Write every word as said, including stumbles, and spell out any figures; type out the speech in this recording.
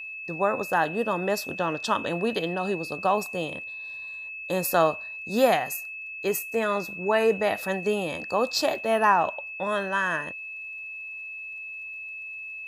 The word was out, you don't mess with Donald Trump. And we didn't know he was a ghost then. And so, yes, it stems way back from then. Go check that out online.